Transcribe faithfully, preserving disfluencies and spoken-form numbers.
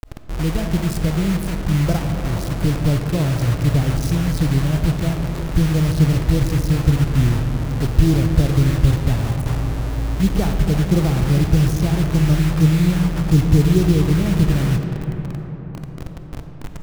Le date di scadenza timbrate su quel qualcosa che dà il senso di un'epoca tendono a sovrapporsi sempre di più, oppure a perdere importanza. Mi capita di trovarmi a ripensare con malinconia a quel periodo e evento della mia